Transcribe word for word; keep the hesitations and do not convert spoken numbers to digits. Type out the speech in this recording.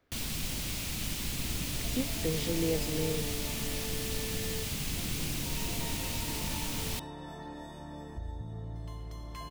Птицы железные.